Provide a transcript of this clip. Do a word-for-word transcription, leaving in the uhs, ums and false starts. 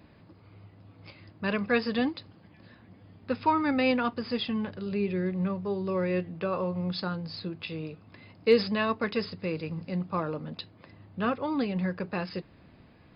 Madam President, the former main opposition leader, Nobel laureate Daw San Suu Kyi, is now participating in Parliament, not only in her capacity